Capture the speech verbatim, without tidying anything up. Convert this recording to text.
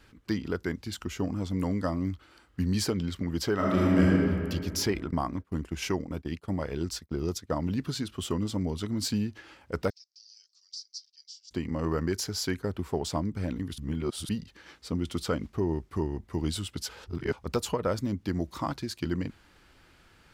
del af den diskussion her, som nogle gange vi misser en lille smule. Vi taler om det her med digital mangel på inklusion, at det ikke kommer alle til glæde og til gavn. Men lige præcis på sundhedsområdet, så kan man sige, at der systemer jo være med til at sikre, at du får samme behandling, hvis du vil lade svig, som hvis du tager ind på, på, på Rigshospitalet. Og der tror jeg, der er sådan en demokratisk element.